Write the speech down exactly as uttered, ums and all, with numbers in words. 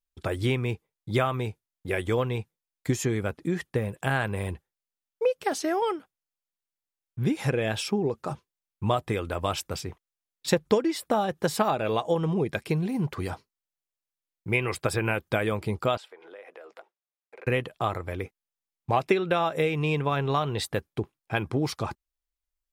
Mutta Jimi, Jami ja Joni kysyivät yhteen ääneen, mikä se on? Vihreä sulka, Matilda vastasi. Se todistaa, että saarella on muitakin lintuja. Minusta se näyttää jonkin kasvin lehdeltä, Red arveli. Matildaa ei niin vain lannistettu, hän puuskahti.